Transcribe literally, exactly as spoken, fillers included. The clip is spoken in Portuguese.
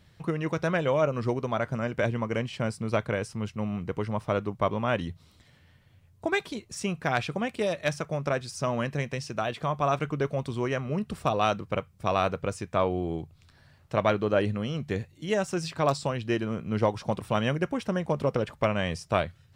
E o Nico até melhora. No jogo do Maracanã ele perde uma grande chance nos acréscimos num, depois de uma falha do Pablo Mari. Como é que se encaixa? Como é que é essa contradição entre a intensidade, que é uma palavra que o Deconto usou e é muito falado pra, falada para citar o trabalho do Odair no Inter, e essas escalações dele nos no jogos contra o Flamengo e depois também contra o Atlético Paranaense, Thay?